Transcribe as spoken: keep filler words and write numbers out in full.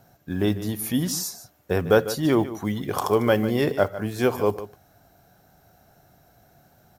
L'édifice est bâti au puis remanié à plusieurs reprises.